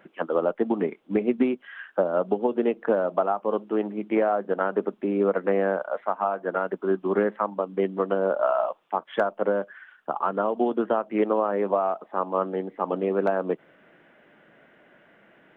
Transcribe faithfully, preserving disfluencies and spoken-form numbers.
කැඳවලා තිබුණේ. මෙහිදී බොහෝ දිනක් බලාපොරොත්තුවෙන් හිටියා ජනාධිපතිවරණය සහ ජනාධිපති ධුරය සම්බන්ධයෙන් වන පක්ෂ අතර අනවබෝධතා තියෙනවා. ඒවා සාමාන්‍යයෙන් සමනය වෙලා